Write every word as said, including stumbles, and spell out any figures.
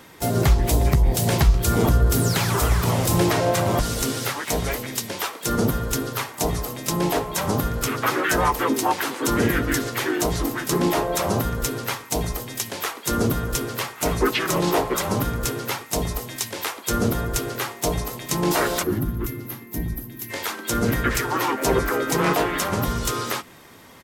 If you really want to know what I mean.